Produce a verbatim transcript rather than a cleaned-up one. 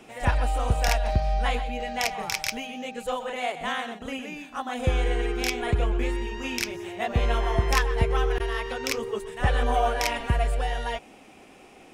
Chopper so sucker, life be the nectar. Leave niggas over there dying and bleeding. I'm ahead of the game like your bitch be weaving. That mean I'm on top like ramen and I got noodles. Tell them all that.